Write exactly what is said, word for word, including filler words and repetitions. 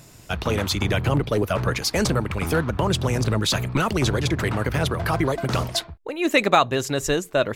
At play at M C D dot com to play without purchase. Ends November twenty-third, but bonus play ends November second. Monopoly is a registered trademark of Hasbro. Copyright McDonald's. When you think about businesses that are